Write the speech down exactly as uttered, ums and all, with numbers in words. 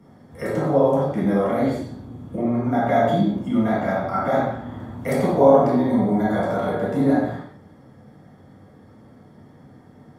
Este jugador tiene dos raíces, una acá aquí y una acá acá. Este jugador no tiene ninguna carta repetida.